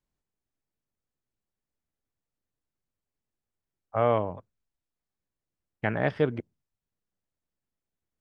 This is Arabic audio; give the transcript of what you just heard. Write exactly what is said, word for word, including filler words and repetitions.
اه كان اخر ج...